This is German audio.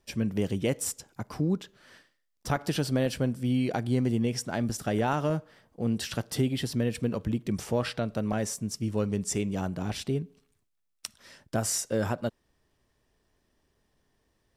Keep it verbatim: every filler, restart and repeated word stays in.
Management wäre jetzt akut. Taktisches Management, wie agieren wir die nächsten ein bis drei Jahre? Und strategisches Management obliegt dem Vorstand dann meistens, wie wollen wir in zehn Jahren dastehen? Das äh, hat natürlich